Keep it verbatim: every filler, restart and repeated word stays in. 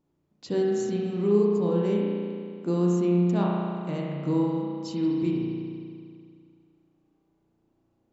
Cheng Xinru Colin, Goh Sin Tub, and Goh Qiu Bin.